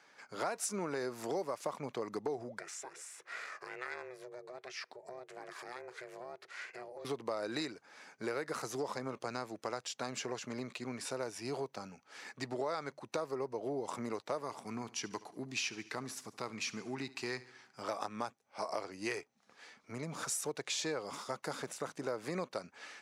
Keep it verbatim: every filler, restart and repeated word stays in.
רצנו לעברו והפכנו אותו על גבו, הוא גסס. העיניים המזוגגות השקועות והלחיים החברות הראו זאת בעליל. לרגע חזרו החיים על פניו והוא פלט שתיים שלוש מילים כאילו ניסה להזהיר אותנו. דיבורו היה מקוטב ולא ברור, אך מילותיו האחרונות שבקעו בשריקה משפתיו נשמעו לי כרעמת האריה. מילים חסרות הקשר, אך רק כך הצלחתי להבין אותן.